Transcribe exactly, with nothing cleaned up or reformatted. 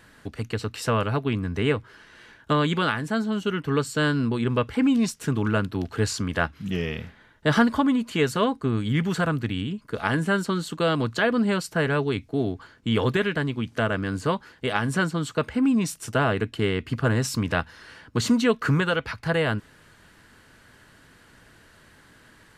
베껴서 기사화를 하고 있는데요. 어, 이번 안산 선수를 둘러싼 뭐 이른바 페미니스트 논란도 그랬습니다. 예. 한 커뮤니티에서 그 일부 사람들이 그 안산 선수가 뭐 짧은 헤어스타일을 하고 있고 이 여대를 다니고 있다라면서 이 안산 선수가 페미니스트다 이렇게 비판을 했습니다. 뭐 심지어 금메달을 박탈해야 한